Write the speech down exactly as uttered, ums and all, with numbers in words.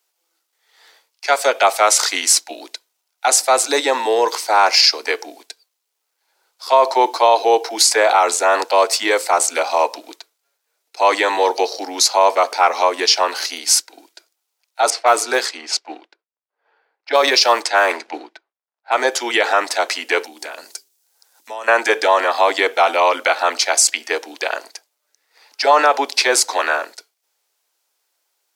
کف قفس خیس بود. از فضله مرغ فرش شده بود. خاک و کاه و پوست ارزن قاطی فضله ها بود. پای مرغ و خروس ها و پرهایشان خیس بود. از فضله خیس بود. جایشان تنگ بود. همه توی هم تپیده بودند. مانند دانه های بلال به هم چسبیده بودند. جا نبود کز کنند.